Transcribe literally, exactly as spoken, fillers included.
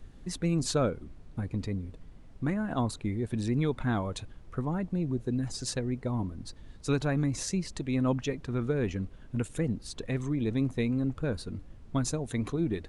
This being so, I continued, may I ask you if it is in your power to provide me with the necessary garments, so that I may cease to be an object of aversion and offence to every living thing and person, myself included?